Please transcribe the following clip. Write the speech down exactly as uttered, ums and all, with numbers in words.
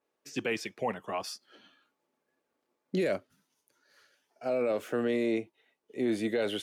the basic point across. Yeah. I don't know. For me, it was, you guys were